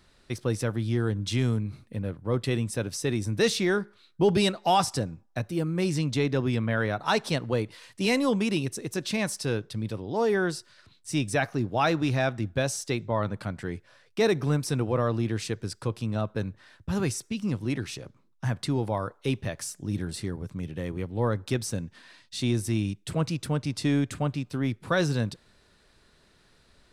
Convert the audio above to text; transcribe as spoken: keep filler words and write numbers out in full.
Takes place every year in June in a rotating set of cities. And this year we'll be in Austin at the amazing J W Marriott. I can't wait. The annual meeting, it's it's a chance to, to meet other lawyers, see exactly why we have the best state bar in the country, get a glimpse into what our leadership is cooking up. And by the way, speaking of leadership, I have two of our Apex leaders here with me today. We have Laura Gibson. She is the twenty twenty-two twenty-three president